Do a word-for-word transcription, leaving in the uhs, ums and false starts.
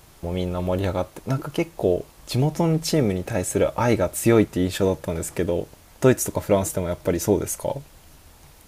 もうみんな盛り上がって、なんか結構地元のチームに対する愛が強いって印象だったんですけど、ドイツとかフランスでもやっぱりそうですか？